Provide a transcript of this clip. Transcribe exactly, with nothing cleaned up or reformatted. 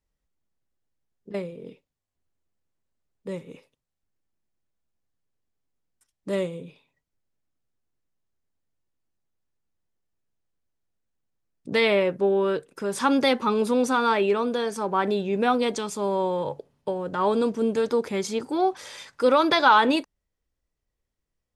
네. 네. 네. 네, 뭐, 그 삼 대 방송사나 이런 데서 많이 유명해져서, 어, 나오는 분들도 계시고, 그런 데가 아니,